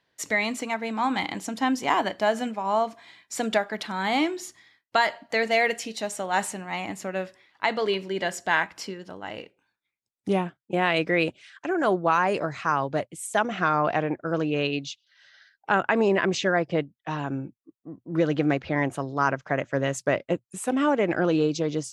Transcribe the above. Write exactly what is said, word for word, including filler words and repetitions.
experiencing every moment. And sometimes, yeah, that does involve some darker times, but they're there to teach us a lesson, right? And sort of, I believe, lead us back to the light. Yeah. Yeah, I agree. I don't know why or how, but somehow at an early age, uh, I mean, I'm sure I could um, really give my parents a lot of credit for this, but it, somehow at an early age, I just